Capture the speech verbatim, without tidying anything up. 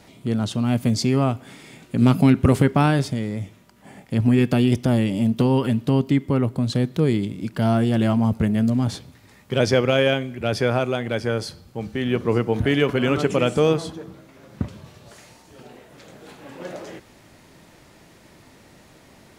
Y en la zona defensiva, es más con el profe Páez, eh, es muy detallista en, en, todo, en todo tipo de los conceptos y, y cada día le vamos aprendiendo más. Gracias, Brian. Gracias, Harlan. Gracias, Pompilio, profe Pompilio. Feliz noche para todos.